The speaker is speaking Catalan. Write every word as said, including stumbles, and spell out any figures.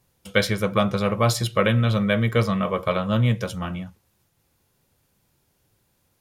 Espècies de plantes herbàcies perennes endèmiques de Nova Caledònia i Tasmània.